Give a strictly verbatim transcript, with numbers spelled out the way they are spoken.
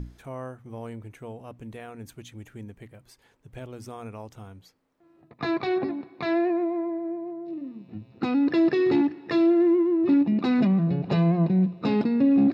Guitar volume control up and down and switching between the pickups. The pedal is on at all times.